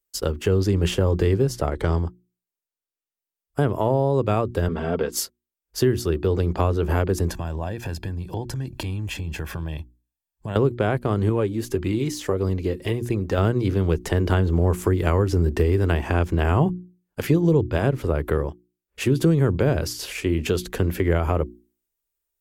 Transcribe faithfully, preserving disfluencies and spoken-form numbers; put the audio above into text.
of josie michelle davis dot com. I am all about them habits. Seriously, building positive habits into my life has been the ultimate game changer for me. When I look back on who I used to be, struggling to get anything done even with ten times more free hours in the day than I have now, I feel a little bad for that girl. She was doing her best. She just couldn't figure out how to